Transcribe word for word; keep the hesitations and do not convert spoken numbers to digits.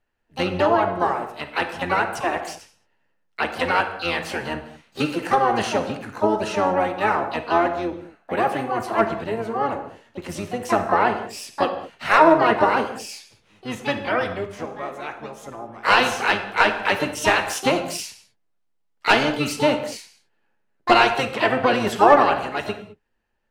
They know I'm live, and I cannot text. I cannot answer him. He could come on the show. He could call the show right now and argue whatever he wants to argue, but he doesn't want to because he thinks I'm biased. But how am I biased? He's been very neutral about Zach Wilson all night. I, I, I, I think Zach stinks. I think he stinks. But I think everybody is hard on him. I think